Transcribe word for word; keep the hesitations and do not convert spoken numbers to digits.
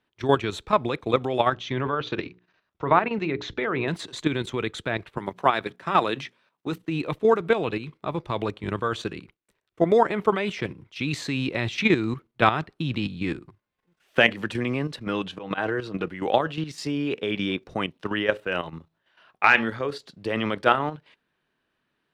Georgia's public liberal arts university, providing the experience students would expect from a private college with the affordability of a public university. For more information, g c s u dot e d u. Thank you for tuning in to Milledgeville Matters on W R G C eighty-eight point three F M. I'm your host, Daniel McDonald.